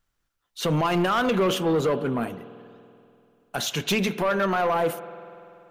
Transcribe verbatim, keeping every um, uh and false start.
So my non-negotiable is open-minded. A strategic partner in my life,